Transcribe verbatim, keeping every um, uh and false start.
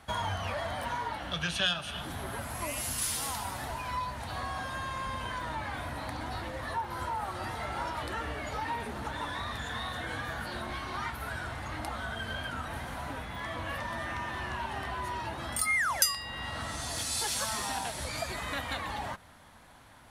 of this half.